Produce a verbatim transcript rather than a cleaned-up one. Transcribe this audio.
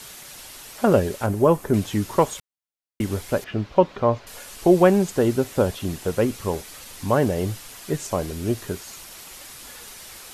Hello and welcome to Cross Reflection Podcast for Wednesday the thirteenth of April. My name is Simon Lucas.